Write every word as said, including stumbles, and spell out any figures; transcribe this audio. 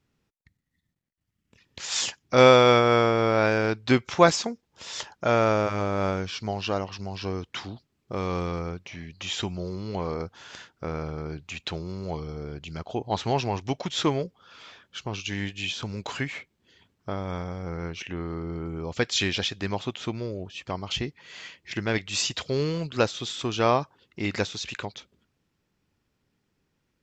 Euh, de poisson, euh, je mange alors je mange tout, euh, du, du saumon, euh, euh, du thon, euh, du maquereau. En ce moment, je mange beaucoup de saumon. Je mange du, du saumon cru. Euh, je le, en fait, j'ai- j'achète des morceaux de saumon au supermarché. Je le mets avec du citron, de la sauce soja et de la sauce piquante.